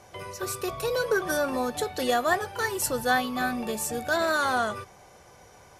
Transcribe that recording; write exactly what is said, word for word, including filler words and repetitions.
そして手の部分もちょっと柔らかい素材なんですが、